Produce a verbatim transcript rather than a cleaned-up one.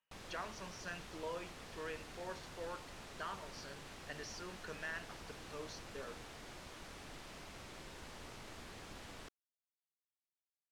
Johnson sent Floyd to reinforce Fort Donelson and assume command of the post there.